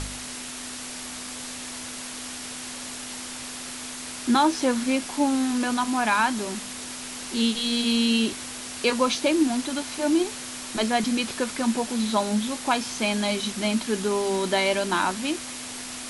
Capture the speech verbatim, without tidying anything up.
Nossa, eu vi com meu namorado e eu gostei muito do filme, mas eu admito que eu fiquei um pouco zonzo com as cenas dentro do, da aeronave.